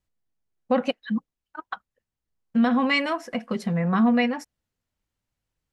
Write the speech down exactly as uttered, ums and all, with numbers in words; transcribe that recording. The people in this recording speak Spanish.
Porque más o menos, escúchame, más o menos